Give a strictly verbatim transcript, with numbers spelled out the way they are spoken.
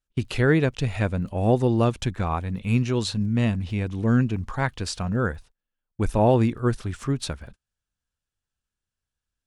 He carried up to heaven all the love to God and angels and men he had learned and practiced on earth, with all the earthly fruits of it.